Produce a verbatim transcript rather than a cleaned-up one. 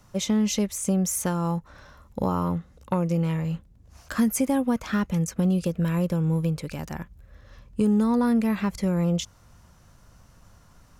Relationship seems so, well, ordinary. Consider what happens when you get married or move in together. You no longer have to arrange